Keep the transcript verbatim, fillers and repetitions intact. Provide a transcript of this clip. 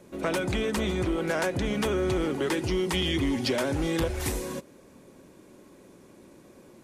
Follow give me Ronaldinho, Berejubiru Jamila.